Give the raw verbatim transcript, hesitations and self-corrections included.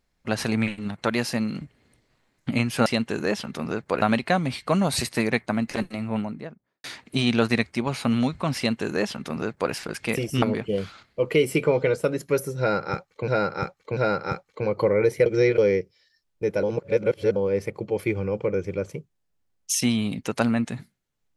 las eliminatorias en, en Sudáfrica antes de eso. Entonces, por América, México no asiste directamente a ningún mundial. Y los directivos son muy conscientes de eso. Entonces, por eso es que Sí, sí, cambio. ok. Ok, sí, como que no están dispuestos a, a, como a, a- como a, a- como a correr ese riesgo de, de tal modo o de ese cupo fijo, ¿no? Por decirlo así. Sí, totalmente.